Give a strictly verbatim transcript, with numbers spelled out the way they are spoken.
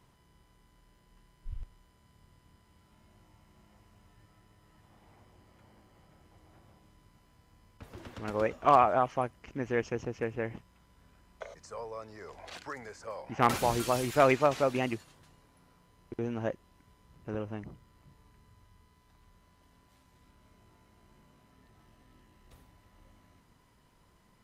I'm gonna go wait. Oh, oh fuck. Miss there, there, there, there. It's all on you. Bring this home. He saw him fall. He fell. He fell. He fell. Fell behind you. He was in the hut. The little thing.